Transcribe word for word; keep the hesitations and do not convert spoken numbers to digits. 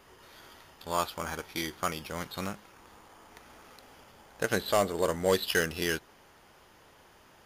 The last one had a few funny joints on it. Definitely signs of a lot of moisture in here.